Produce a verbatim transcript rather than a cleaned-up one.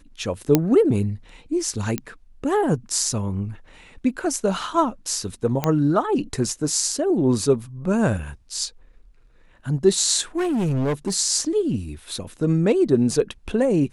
Each of the women is like birdsong, because the hearts of them are light as the souls of birds. And the swaying of the sleeves of the maidens at play